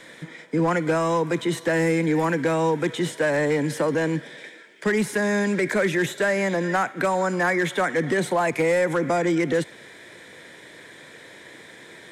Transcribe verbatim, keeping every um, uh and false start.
You want to go, but you stay, and you want to go, but you stay. And so then pretty soon, because you're staying and not going, now you're starting to dislike everybody you dis-